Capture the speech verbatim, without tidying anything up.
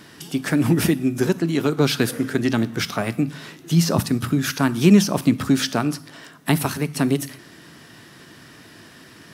Die können ungefähr ein Drittel ihrer Überschriften können sie damit bestreiten. Dies auf dem Prüfstand, jenes auf dem Prüfstand. Einfach weg damit.